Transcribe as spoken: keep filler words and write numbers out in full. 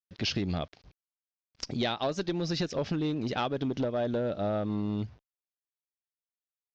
geschrieben habe. Ja, außerdem muss ich jetzt offenlegen, ich arbeite mittlerweile ähm,